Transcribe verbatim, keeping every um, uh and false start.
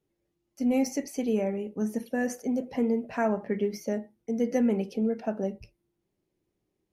The new subsidiary was the first independent power producer in the Dominican Republic.